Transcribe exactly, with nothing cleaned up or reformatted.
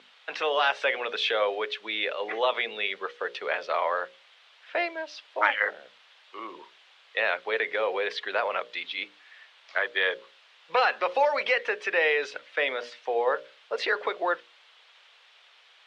until the last segment of the show, which we lovingly refer to as our famous four. Ooh. Yeah, way to go. Way to screw that one up, D G. I did. But before we get to today's famous four, let's hear a quick word